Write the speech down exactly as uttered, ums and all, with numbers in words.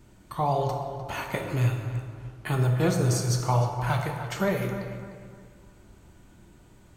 called Packetmen, and the business is called Packet Trade.